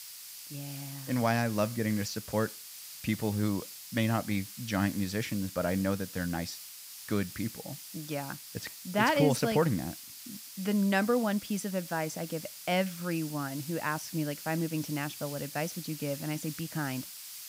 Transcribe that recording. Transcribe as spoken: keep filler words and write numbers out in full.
Yeah. And why I love getting to support people who may not be giant musicians, but I know that they're nice, good people. Yeah. It's, that it's cool is supporting like that. The number one piece of advice I give everyone who asks me, like, if I'm moving to Nashville, what advice would you give? And I say, be kind.